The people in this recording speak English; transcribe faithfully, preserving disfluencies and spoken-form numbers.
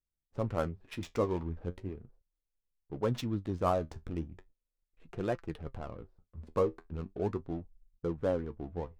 Sometimes she struggled with her tears, but when she was desired to plead, she collected her powers and spoke in an audible though variable voice.